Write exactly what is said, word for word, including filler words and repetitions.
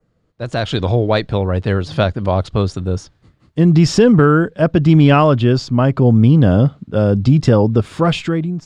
That's actually the whole white pill right there, is the fact that Vox posted this. In December, epidemiologist Michael Mina uh, detailed the frustrating